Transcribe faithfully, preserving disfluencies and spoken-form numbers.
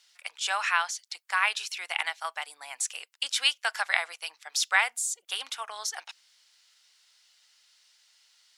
and Joe House to guide you through the N F L betting landscape. Each week, they'll cover everything from spreads, game totals, and